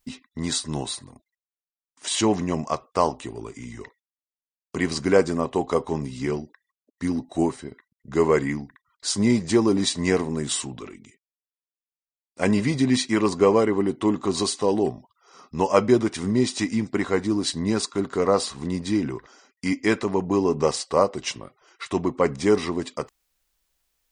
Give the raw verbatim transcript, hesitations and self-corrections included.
и несносным. Все в нем отталкивало ее. При взгляде на то, как он ел, пил кофе, говорил, с ней делались нервные судороги. Они виделись и разговаривали только за столом, но обедать вместе им приходилось несколько раз в неделю, и этого было достаточно, чтобы поддерживать отношения.